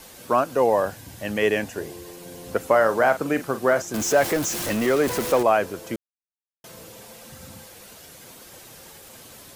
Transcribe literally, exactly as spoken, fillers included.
front door and made entry. The fire rapidly progressed in seconds and nearly took the lives of two